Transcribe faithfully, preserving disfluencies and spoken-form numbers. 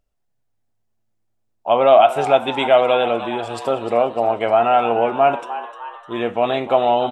Oh, bro, haces la típica, bro, de los vídeos estos, bro, como que van al Walmart y le ponen como un